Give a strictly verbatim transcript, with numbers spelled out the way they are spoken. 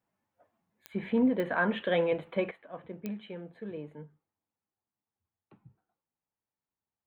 Sie findet es anstrengend, Text auf dem Bildschirm zu lesen.